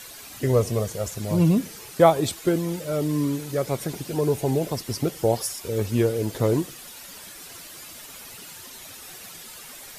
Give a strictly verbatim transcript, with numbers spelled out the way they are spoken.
Irgendwann ist immer das erste Mal. Mhm. Ja, ich bin ähm, ja tatsächlich immer nur von Montags bis Mittwochs äh, hier in Köln.